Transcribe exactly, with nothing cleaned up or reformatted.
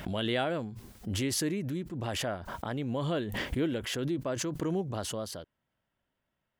मलयाळम, जेसरी द्वीप भाशा आनी महल ह्यो लक्षद्वीपाच्यो प्रमुख भासो आसात.